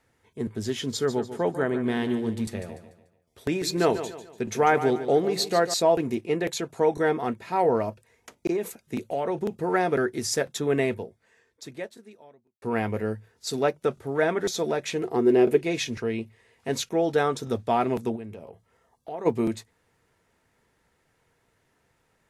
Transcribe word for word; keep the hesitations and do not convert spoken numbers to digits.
in the Position Servo Programming Manual in detail. Please note, the drive will only start solving the indexer program on PowerUp if the auto boot parameter is set to enable. To get to the auto boot parameter, select the parameter selection on the navigation tree and scroll down to the bottom of the window. Auto boot